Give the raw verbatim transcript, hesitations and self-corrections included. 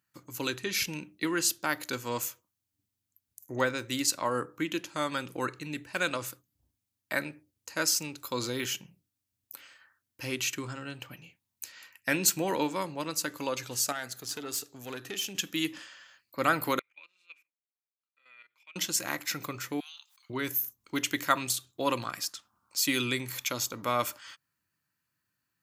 volition, irrespective of whether these are predetermined or independent of antecedent causation. Page two hundred twenty. And moreover, modern psychological science considers volition to be, quote-unquote, a process of uh, conscious action control with which becomes automized. See a link just above